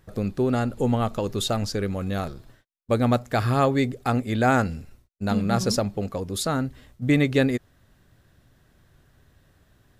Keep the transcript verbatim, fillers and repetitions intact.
tuntunan o mga kautosang seremonyal. Bagamat kahawig ang ilan ng mm-hmm. nasa sampung kautusan, binigyan ito